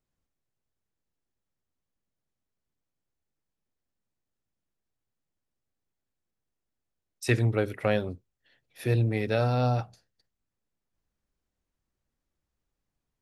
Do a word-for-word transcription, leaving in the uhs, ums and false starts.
سيفينج برايفت رايان. فيلمي ده